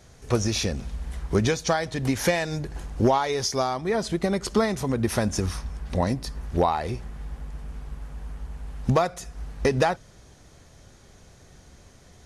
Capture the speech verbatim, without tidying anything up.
position. We're just trying to defend why Islam. Yes, we can explain from a defensive point why. But it, that